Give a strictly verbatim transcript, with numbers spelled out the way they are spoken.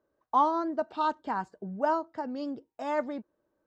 on the podcast, welcoming everybody